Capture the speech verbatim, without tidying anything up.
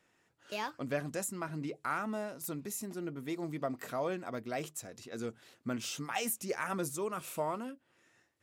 Ja. Und währenddessen machen die Arme so ein bisschen so eine Bewegung wie beim Kraulen, aber gleichzeitig. Also man schmeißt die Arme so nach vorne,